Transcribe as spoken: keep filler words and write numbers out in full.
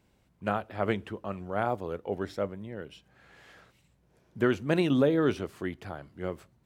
not having to unravel it over seven years. There's many layers of free time. You have